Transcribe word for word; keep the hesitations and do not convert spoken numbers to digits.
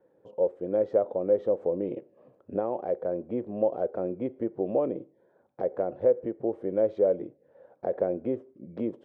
of financial connection for me. Now I can give more, I can give people money. I can help people financially. I can give gifts